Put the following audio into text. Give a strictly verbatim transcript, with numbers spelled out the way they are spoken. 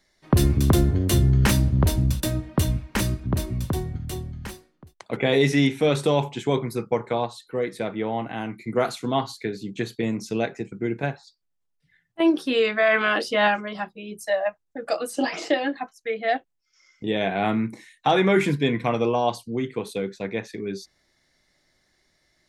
Okay, Izzy, first off, just welcome to the podcast. Great to have you on, and congrats from us because you've just been selected for Budapest. Thank you very much. Yeah, I'm really happy to have got the selection. Happy to be here. Yeah. Um, how have the emotions been kind of the last week or so? Because I guess it was